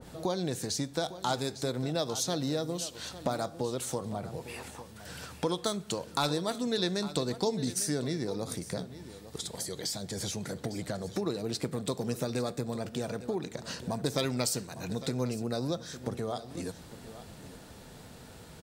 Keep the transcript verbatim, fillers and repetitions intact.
cual necesita a determinados aliados para poder formar gobierno. Por lo tanto, además de un elemento de convicción ideológica, pues obvio que Sánchez es un republicano puro, ya veréis que pronto comienza el debate monarquía-república, va a empezar en unas semanas, no tengo ninguna duda, porque va...